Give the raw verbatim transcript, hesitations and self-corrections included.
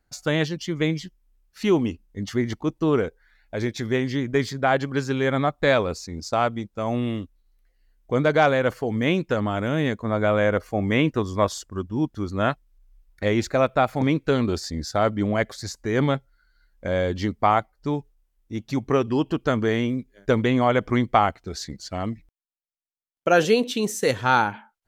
castanha a gente vende filme, a gente vende cultura, a gente vende identidade brasileira na tela, assim, sabe? Então, quando a galera fomenta a Maranhã, quando a galera fomenta os nossos produtos, né? É isso que ela está fomentando, assim, sabe? Um ecossistema é, de impacto e que o produto também, também olha para o impacto, assim, sabe? Para a gente encerrar,